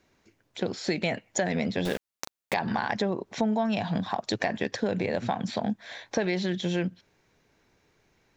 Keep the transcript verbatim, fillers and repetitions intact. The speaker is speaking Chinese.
就随便在那边就是干嘛，就风光也很好，就感觉特别的放松。特别是就是